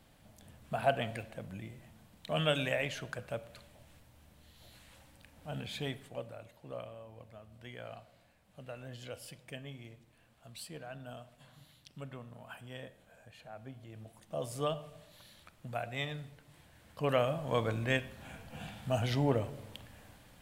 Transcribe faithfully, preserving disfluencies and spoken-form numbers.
ما حدا كتب لي، وأنا اللي عيشه كتبته. أنا شايف وضع القرى، وضع الضياع، وضع الهجرة السكانية، عم يصير عنا مدن وأحياء شعبية مكتظة، وبعدين قرى وبلدات مهجورة.